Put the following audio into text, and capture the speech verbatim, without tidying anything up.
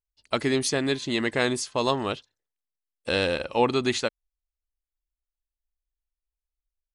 Akademisyenler için yemekhanesi falan var. Ee, orada da işte